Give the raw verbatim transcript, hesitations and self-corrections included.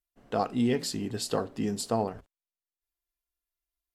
dot E X E to start the installer.